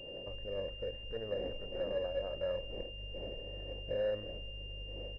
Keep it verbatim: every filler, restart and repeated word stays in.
Okay, so it's spinning like up and down like that now. Um,